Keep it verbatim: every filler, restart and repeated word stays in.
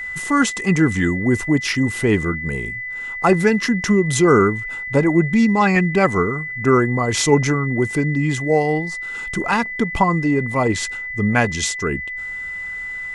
First interview with which you favored me, I ventured to observe that it would be my endeavor, during my sojourn within these walls, to act upon the advice the magistrate